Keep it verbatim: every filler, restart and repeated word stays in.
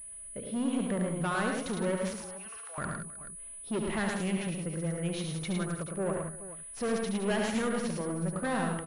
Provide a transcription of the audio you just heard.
that he had been advised to wear the school uniform. He had passed the entrance examinations two months before, so as to be less noticeable in the crowd.